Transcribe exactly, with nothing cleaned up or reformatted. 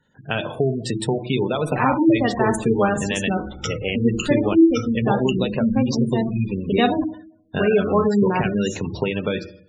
uh, home to Tokyo. That was a half time score two one, and then it, it ended two one. And it was like a reasonable even game. Uh, so can't really complain about